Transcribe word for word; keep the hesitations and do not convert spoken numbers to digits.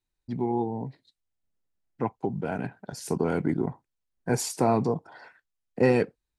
tipo troppo bene, è stato epico. È stato e